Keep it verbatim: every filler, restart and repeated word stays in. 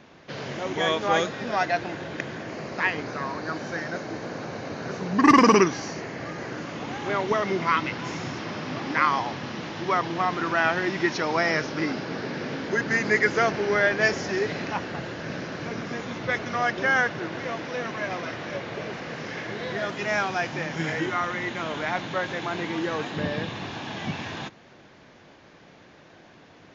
know, we got, you, know, I, you know I got some things on, you know what I'm saying? That's, that's some brrrs. We don't wear Muhammad's. No. You wear Muhammad around here, you get your ass beat. We beat niggas up for wearing that shit. Because it's disrespecting our character. We don't play around like that. We don't get down like that, man. You already know, man. Happy birthday, my nigga Yost, man.